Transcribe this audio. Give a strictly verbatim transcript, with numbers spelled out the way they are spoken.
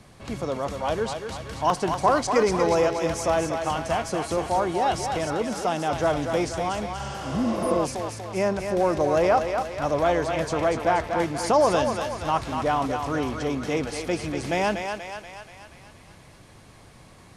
For the Rough Riders. Austin Parks getting the layup inside in the contact, so so far, yes. Tanner Rubenstein now driving baseline, in for the layup. Now the Riders answer right back. Braden Sullivan knocking down the three. Jaden Davis faking his man.